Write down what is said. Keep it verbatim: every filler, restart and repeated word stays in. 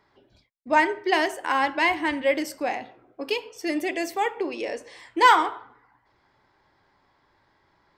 one plus r by one hundred square. Okay, since it is for two years. Now